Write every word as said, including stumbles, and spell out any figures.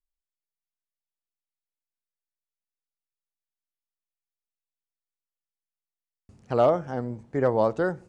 Hello, I'm Peter Walter.